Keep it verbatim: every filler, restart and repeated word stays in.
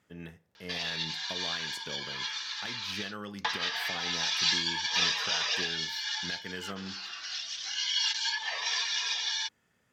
and alliance building. I generally don't find that to be an attractive mechanism.